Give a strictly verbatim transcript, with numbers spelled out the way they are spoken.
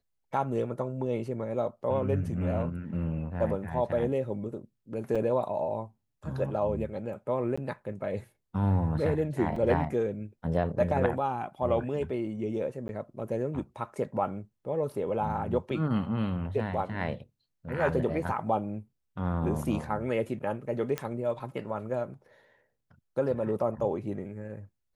กล้ามเนื้อมันต้องเมื่อยใช่ไหมเราแปลอืมว่าเล่นถึงอืมแล้วอืมใช่แต่เหมือนพอไปใช่ใช่เรื่อยๆผมรู้สึกเจอได้ว่าอ๋ออ๋ถ้าเกิดเราอย่างอนั้นเนี่ยแปลว่าเราเล่นหนักเกินไป อ๋อ ไม่ใช่ได้เล่นถึใช่งเราใช่เล่นเกินมันจะและมันจะแบบกลายเป็นว่าพอไม่ไหวนะเราเมื่อยไปเยอะๆใช่ไหมครับเราจะต้องหยุดพักเจ็ดวันเพราะว่าเราเสียเวลาอืมยกไปอีกอืมอืมใช่เจ็ดวันใช่แทนนานที่เราจะยกได้เลยครับสามวันอ๋อหรือสี่ครั้งในอาทิตย์นั้นการยกได้ครั้งเดียวพักเจ็ดวันก็ก็เลยมารู้ตอนโตอีกทีหนึ่ง